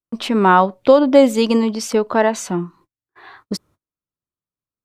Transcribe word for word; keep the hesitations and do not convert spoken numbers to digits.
mal todo desígnio de seu coração.